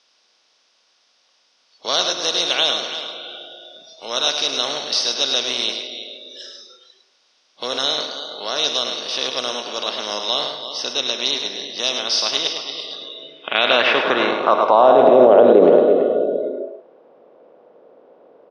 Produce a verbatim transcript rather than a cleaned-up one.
وهذا الدليل عام، ولكنه استدل به هنا، وأيضا شيخنا مقبل رحمه الله استدل به في الجامع الصحيح على شكر الطالب لمعلمه.